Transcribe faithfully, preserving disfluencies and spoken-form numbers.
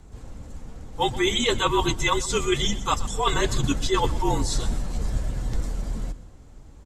Pompéi a d'abord été enseveli par trois mètres de pierre ponce.